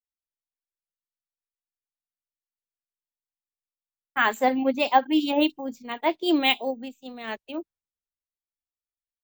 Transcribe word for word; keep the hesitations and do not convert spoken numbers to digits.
हाँ सर, मुझे अभी यही पूछना था कि मैं ओबीसी में आती हूँ।